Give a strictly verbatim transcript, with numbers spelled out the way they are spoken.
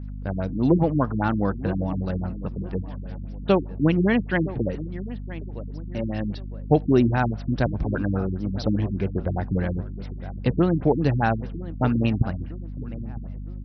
uh, a little bit more groundwork that I want to lay down something to. So when you're in a strange place, and hopefully you have some type of partner, or you know, someone who can get your back or whatever, it's really important to have a main plan.